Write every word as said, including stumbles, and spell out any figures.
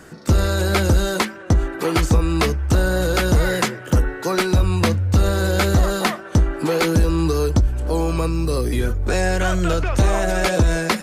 Pensándote, recordándote, bebiendo y fumando y esperándote.